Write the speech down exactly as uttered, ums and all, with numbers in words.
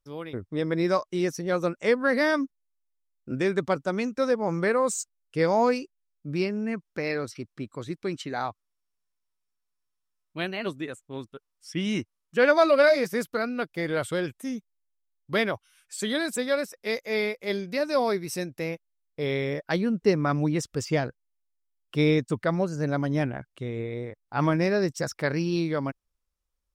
Morning. Bienvenido. Y el señor Don Abraham del Departamento de Bomberos, que hoy viene, pero si picosito enchilado. Buenos días. Sí, yo lo voy a lograr y estoy esperando a que la suelte. Bueno, señores y señores, eh, eh, el día de hoy, Vicente, eh, hay un tema muy especial que tocamos desde la mañana, que a manera de chascarrillo, a manera